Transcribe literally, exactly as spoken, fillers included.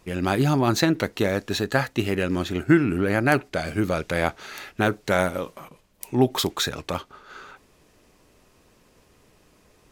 Ihan vaan sen takia, että se tähtihedelmä on sillä hyllyllä ja näyttää hyvältä ja näyttää luksukselta.